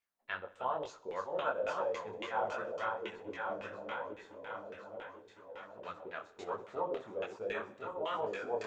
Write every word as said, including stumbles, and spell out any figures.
And the final score for that essay is the average is the average. Once we have scored for the two essays, the final score